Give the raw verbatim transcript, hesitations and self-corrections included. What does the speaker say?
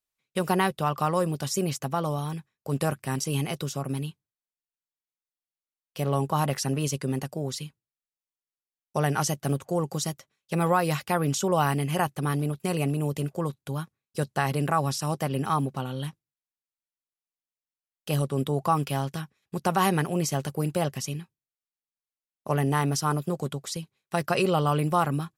jonka näyttö alkaa loimuta sinistä valoaan, kun törkkään siihen etusormeni. Kello on kahdeksan viisikymmentäkuusi. Olen asettanut kulkuset ja Mariah Careyn suloäänen herättämään minut neljän minuutin kuluttua, jotta ehdin rauhassa hotellin aamupalalle. Keho tuntuu kankealta, mutta vähemmän uniselta kuin pelkäsin. Olen näemmä saanut nukutuksi, vaikka illalla olin varma,